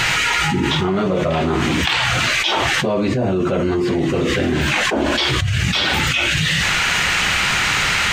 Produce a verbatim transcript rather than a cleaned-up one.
हमें बताना, तो अब इसे हल करना शुरू करते हैं।